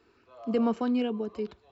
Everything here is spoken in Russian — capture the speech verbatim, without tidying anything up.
домофон не работает